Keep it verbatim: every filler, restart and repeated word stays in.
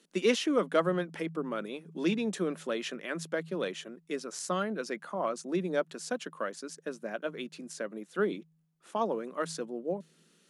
The issue of government paper money leading to inflation and speculation is assigned as a cause leading up to such a crisis as that of eighteen seventy-three, following our Civil War.